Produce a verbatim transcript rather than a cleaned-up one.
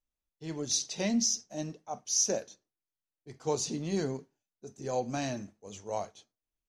He was tense and upset because he knew that the old man was right.